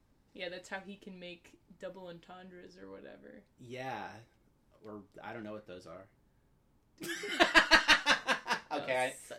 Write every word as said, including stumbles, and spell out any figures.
Yeah, that's how he can make double entendres or whatever. Yeah. Or, I don't know what those are. Okay, I,